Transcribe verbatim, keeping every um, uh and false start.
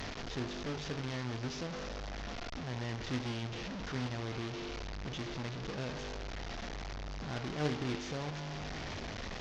So it's first setting here with this stuff, and then to the green L E D, which is connected to Earth. Uh, the L E D itself